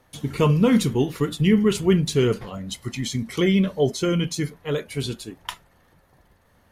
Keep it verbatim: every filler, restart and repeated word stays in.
It has become notable for its numerous wind turbines producing clean, alternative electricity.